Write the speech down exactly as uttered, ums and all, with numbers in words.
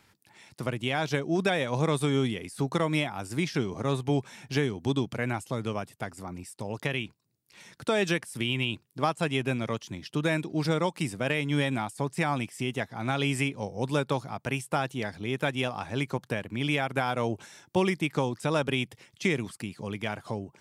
Tvrdia, že údaje ohrozujú jej súkromie a zvyšujú hrozbu, že ju budú prenasledovať tzv. Stalkery. Kto je Jack Sweeney? dvadsaťjedenročný študent už roky zverejňuje na sociálnych sieťach analýzy o odletoch a pristátiach lietadiel a helikoptér miliardárov, politikov, celebrít či ruských oligarchov.